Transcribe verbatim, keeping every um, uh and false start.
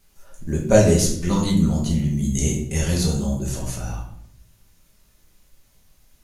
Le palais splendidement illuminé et résonnant de fanfares.